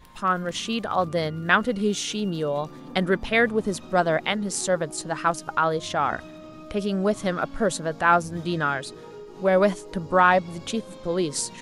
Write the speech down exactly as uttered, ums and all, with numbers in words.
upon Rashid al-Din mounted his she-mule and repaired with his brother and his servants to the house of Ali Shar, taking with him a purse of a thousand dinars, wherewith to bribe the chief of police,